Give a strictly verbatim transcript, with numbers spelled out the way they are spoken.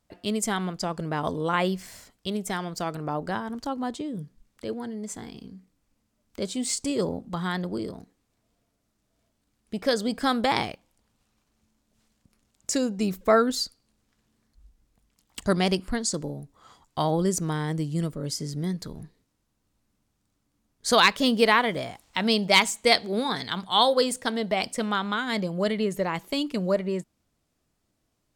Anytime I'm talking about life, anytime I'm talking about God, I'm talking about you. They're one and the same. That you still behind the wheel. Because we come back to the first Hermetic principle. All is mind, the universe is mental. So I can't get out of that. I mean, that's step one. I'm always coming back to my mind and what it is that I think and what it is